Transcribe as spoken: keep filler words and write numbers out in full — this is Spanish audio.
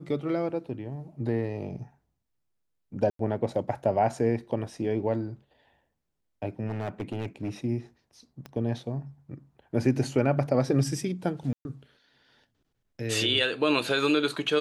que otro laboratorio de, de alguna cosa, pasta base desconocido, igual hay como una pequeña crisis con eso. No sé si te suena pasta base, no sé si tan común. Sí, Eh, eh, bueno, ¿sabes dónde lo he escuchado?